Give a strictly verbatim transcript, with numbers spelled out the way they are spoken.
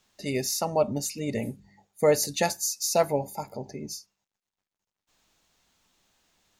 is somewhat misleading, for it suggests several faculties.